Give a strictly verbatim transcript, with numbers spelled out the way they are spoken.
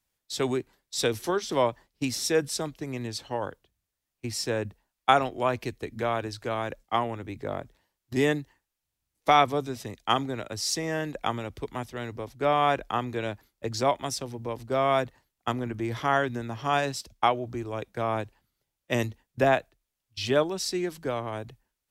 So we, so first of all, he said something in his heart. He said, I don't like it that God is God. I want to be God. Then five other things. I'm going to ascend. I'm going to put my throne above God. I'm going to exalt myself above God. I'm going to be higher than the highest. I will be like God. And that jealousy of God